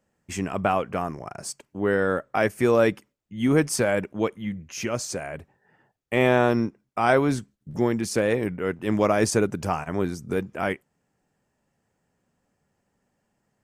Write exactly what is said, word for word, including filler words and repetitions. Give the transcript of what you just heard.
about Don West, where I feel like you had said what you just said, and I was going to say, and what I said at the time was that I